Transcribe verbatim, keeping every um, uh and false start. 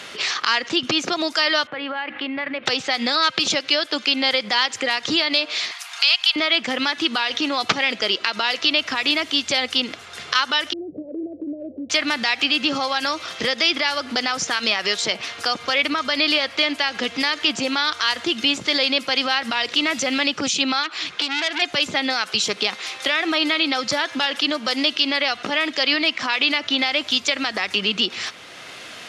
આર્થિક ભીસમાં મુકાયેલો આ પરિવાર કિન્નરને પૈસા ન આપી શક્યો તો કિન્નરે દાજ રાખી અને બે કિન્નરે ઘરમાંથી બાળકીનું અપહરણ કરી આ બાળકીને ખાડીના કીચડ આ બાળકીને કિચડમાં દાટી દીધી હોવાનો હૃદયદ્રાવક બનાવ સામે આવ્યો છે. કફ પરેડમાં બનેલી અત્યંત આ ઘટના કે જેમાં આર્થિક ભીસને લઈને પરિવાર બાળકીના જન્મની ખુશીમાં કિન્નરને પૈસા ન આપી શક્યા. ત્રણ મહિનાની નવજાત બાળકીનું બંને કિન્નરે અપહરણ કર્યું ને ખાડીના કિનારે કીચડમાં દાટી દીધી.